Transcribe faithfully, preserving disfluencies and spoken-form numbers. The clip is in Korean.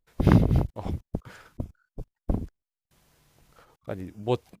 어, 아니 뭐